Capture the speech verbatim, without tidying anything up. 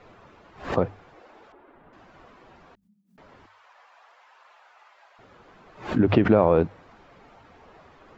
Foi. Le Kevlar, euh,